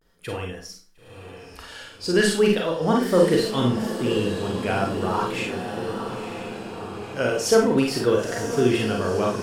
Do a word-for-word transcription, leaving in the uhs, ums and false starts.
join us. So this week, I want to focus on the theme, when God rocks you. Uh, several weeks ago at the conclusion of our Welcome